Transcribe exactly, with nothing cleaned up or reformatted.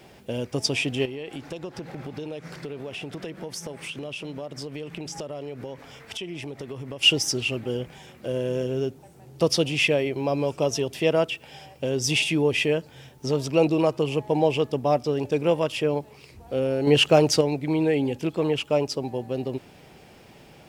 to, co się dzieje i tego typu budynek, który właśnie tutaj powstał przy naszym bardzo wielkim staraniu, bo chcieliśmy tego chyba wszyscy, żeby to, co dzisiaj mamy okazję otwierać, ziściło się ze względu na to, że pomoże to bardzo integrować się mieszkańcom gminy i nie tylko mieszkańcom, bo będą